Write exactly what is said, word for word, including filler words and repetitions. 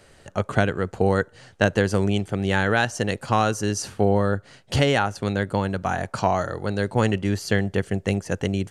a credit report that there's a lien from the I R S, and it causes for chaos when they're going to buy a car or when they're going to do certain different things that they need